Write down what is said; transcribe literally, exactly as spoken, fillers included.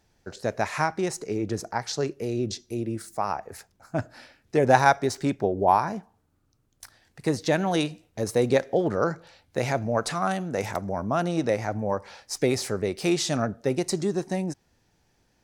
that the happiest age is actually age eighty-five. They're the happiest people. Why? Because generally, as they get older, they have more time, they have more money, they have more space for vacation, or they get to do the things